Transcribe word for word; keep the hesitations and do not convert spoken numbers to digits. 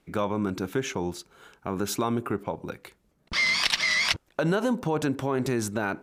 government officials of the Islamic Republic. Another important point is that